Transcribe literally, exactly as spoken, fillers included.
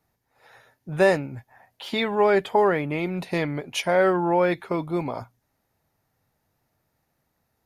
Then, Kiiroitori Tori named him Chairoi Koguma.